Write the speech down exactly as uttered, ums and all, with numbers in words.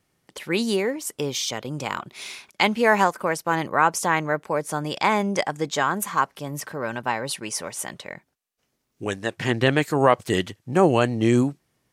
Three years is shutting down. N P R health correspondent Rob Stein reports on the end of the Johns Hopkins Coronavirus Resource Center. When the pandemic erupted, no one knew